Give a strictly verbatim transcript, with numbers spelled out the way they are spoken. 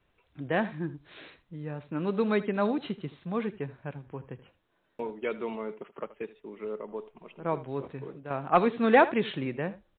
Да? Ясно. Ну, думаете, научитесь, сможете работать? Ну, я думаю, это в процессе уже работы можно. Работы, да. А вы с нуля пришли, да?